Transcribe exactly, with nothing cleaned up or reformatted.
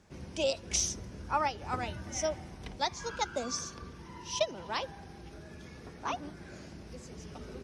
Dicks. All right, all right. So let's look at this shimmer, right? Right? This is